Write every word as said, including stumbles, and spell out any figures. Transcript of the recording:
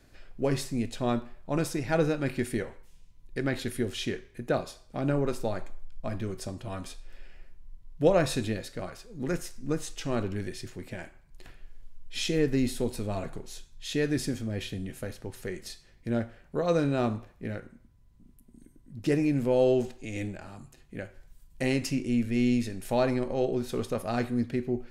wasting your time. Honestly, how does that make you feel? It makes you feel shit. It does. I know what it's like. I do it sometimes. What I suggest, guys, let's let's try to do this if we can. Share these sorts of articles. Share this information in your Facebook feeds. You know, rather than um, you know, getting involved in um, you know, anti-E Vs and fighting all, all this sort of stuff, arguing with people.